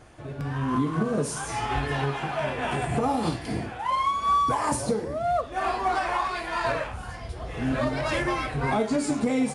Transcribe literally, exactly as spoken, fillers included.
You missed. Fuck. Bastard. Uh, just in case.